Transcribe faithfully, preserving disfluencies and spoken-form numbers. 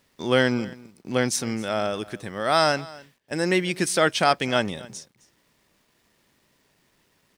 learn learn some uh, Likutei Moran, and then maybe you could start chopping onions.